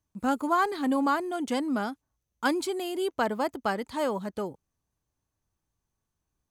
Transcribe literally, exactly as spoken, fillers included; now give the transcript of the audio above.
ભગવાન હનુમાનનો જન્મ અંજનેરી પર્વત પર થયો હતો.